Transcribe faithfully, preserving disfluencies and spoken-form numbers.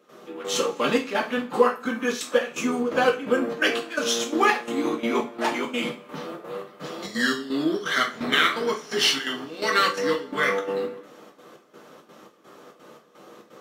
What's so funny? Captain Quark could dispatch you without even breaking a sweat. You, you, you mean? You have now officially worn out your welcome.